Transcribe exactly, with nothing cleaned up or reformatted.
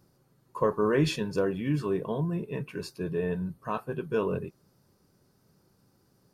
Corporations are usually only interested in profitability.